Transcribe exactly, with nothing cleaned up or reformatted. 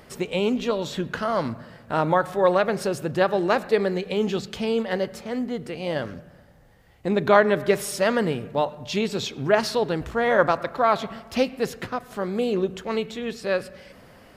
It's the angels who come. Uh, Mark four eleven says, the devil left him and the angels came and attended to him. In the Garden of Gethsemane, while Jesus wrestled in prayer about the cross, take this cup from me, Luke twenty-two says,